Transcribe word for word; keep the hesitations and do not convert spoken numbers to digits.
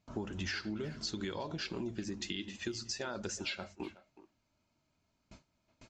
wurde die Schule zur Georgischen Universität für Sozialwissenschaften.